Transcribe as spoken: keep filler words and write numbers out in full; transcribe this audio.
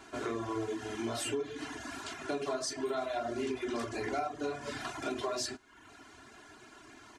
măsuri pentru asigurarea liniilor de gardă, pentru asigurarea